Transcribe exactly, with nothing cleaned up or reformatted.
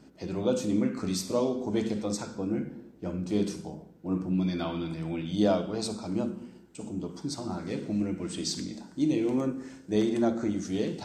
베드로가 주님을 그리스도라고 고백했던 사건을 염두에 두고 오늘 본문에 나오는 내용을 이해하고 해석하면 조금 더 풍성하게 본문을 볼 수 있습니다. 이 내용은 내일이나 그 이후에